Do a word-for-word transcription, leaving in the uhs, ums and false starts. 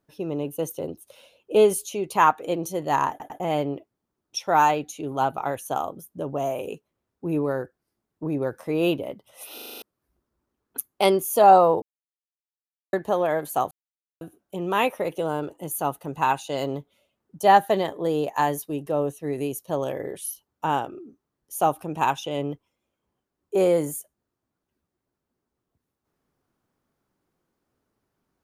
human existence is to tap into that and try to love ourselves the way we were we were created. And so the third pillar of self in my curriculum is self-compassion. Definitely, as we go through these pillars, um, self-compassion is